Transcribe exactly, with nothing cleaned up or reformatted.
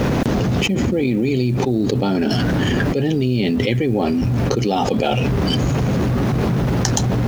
Jeffrey really pulled the boner, but in the end everyone could laugh about it.